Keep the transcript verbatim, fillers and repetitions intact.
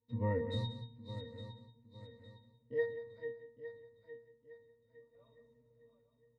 Works. Yeah.